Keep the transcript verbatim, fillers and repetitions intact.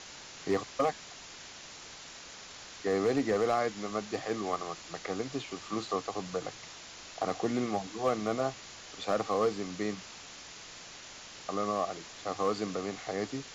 هي خد بالك جايبه لي جايبه لي عائد مادي حلو، وانا ما ما اتكلمتش في الفلوس لو تاخد بالك. انا كل الموضوع ان انا مش عارف اوازن بين، الله ينور عليك، مش عارف اوازن ما بين حياتي